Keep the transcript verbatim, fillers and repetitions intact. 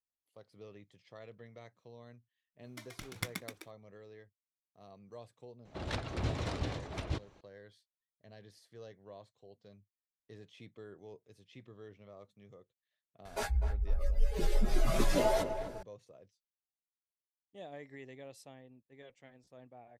flexibility to try to bring back Killorn. And this was like I was talking about earlier. Um, Ross Colton and other players, and I just feel like Ross Colton is a cheaper. Well, it's a cheaper version of Alex Newhook uh, for, the, uh, for both sides. Yeah, I agree. They got to sign. They got to try and sign back